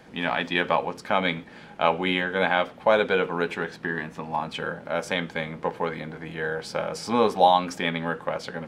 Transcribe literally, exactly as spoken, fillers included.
you know, idea about what's coming, uh, we are going to have quite a bit of a richer experience in the launcher. Uh, same thing before the end of the year. So some of those long-standing requests are going to